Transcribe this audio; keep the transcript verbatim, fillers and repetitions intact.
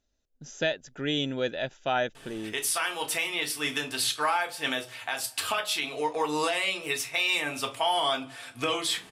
Set green with F five, please. It simultaneously then describes him as, as touching or, or laying his hands upon those